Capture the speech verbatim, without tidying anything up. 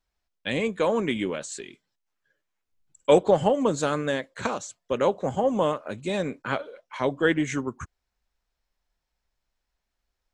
They ain't going to U S C. Oklahoma's on that cusp, but Oklahoma, again, how, how great is your recruitment?